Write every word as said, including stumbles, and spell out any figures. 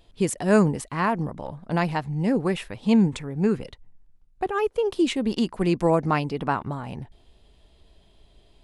His own is admirable, and I have no wish for him to remove it. But I think he should be equally broad-minded about mine.